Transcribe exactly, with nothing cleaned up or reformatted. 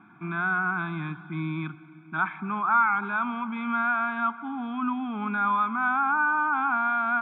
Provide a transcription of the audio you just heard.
يسير نحن أعلم بما يقولون وما